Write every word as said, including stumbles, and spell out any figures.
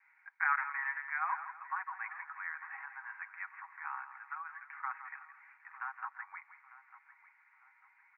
About a minute ago, the Bible makes it clear that heaven is a gift from God to those who trust Him. It's not something we...